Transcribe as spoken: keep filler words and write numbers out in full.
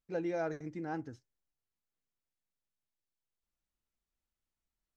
la Liga Argentina antes.